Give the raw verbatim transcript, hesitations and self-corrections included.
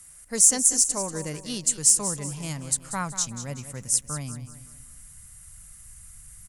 Her senses told her that each, with sword in hand, was crouching ready for the spring.